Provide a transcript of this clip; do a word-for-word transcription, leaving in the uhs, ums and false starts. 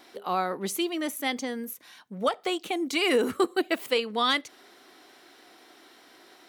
are receiving this sentence, what they can do if they want